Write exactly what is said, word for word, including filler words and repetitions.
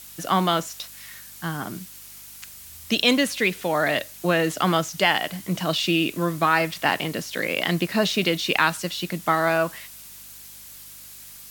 It's almost, um, the industry for it was almost dead until she revived that industry. And because she did, she asked if she could borrow